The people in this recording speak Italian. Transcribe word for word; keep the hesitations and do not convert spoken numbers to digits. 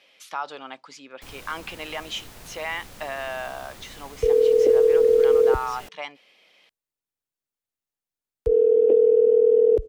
stato e non è così, perché anche nelle amicizie eh, ci sono queste amicizie davvero che durano da trenta